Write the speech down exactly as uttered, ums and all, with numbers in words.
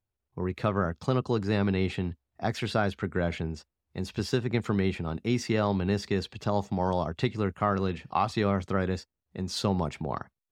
where we cover our clinical examination, exercise progressions, and specific information on A C L, meniscus, patellofemoral, articular cartilage, osteoarthritis, and so much more.